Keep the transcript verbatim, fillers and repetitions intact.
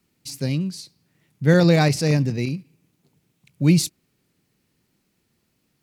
these things. Verily I say unto thee, we